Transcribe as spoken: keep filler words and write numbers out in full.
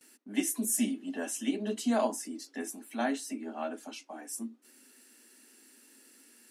Wissen Sie, wie das lebende Tier aussieht, dessen Fleisch Sie gerade verspeisen?